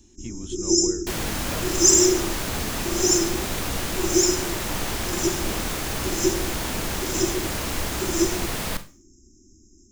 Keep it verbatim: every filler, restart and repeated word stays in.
He was nowhere.